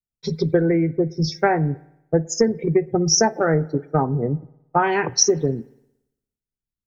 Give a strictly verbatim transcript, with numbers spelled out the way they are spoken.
to believe that his friend had simply become separated from him by accident.